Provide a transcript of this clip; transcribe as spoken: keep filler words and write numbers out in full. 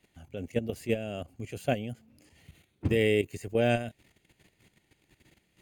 planteando hacía muchos años, de que se pueda